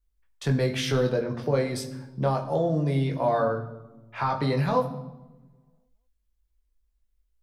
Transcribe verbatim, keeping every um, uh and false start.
to make sure that employees not only are happy and healthy,